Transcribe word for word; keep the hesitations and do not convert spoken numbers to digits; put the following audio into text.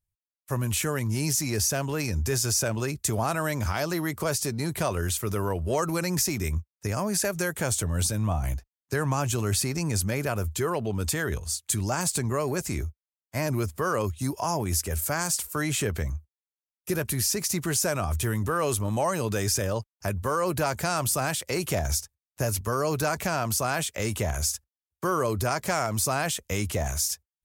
From ensuring easy assembly and disassembly to honoring highly requested new colors for their award-winning seating, they always have their customers in mind. Their modular seating is made out of durable materials to last and grow with you. And with Burrow, you always get fast, free shipping. Get up to sixty percent off during Burrow's Memorial Day sale at burrow.com slash ACAST. That's burrow.com slash ACAST. burrow.com slash ACAST.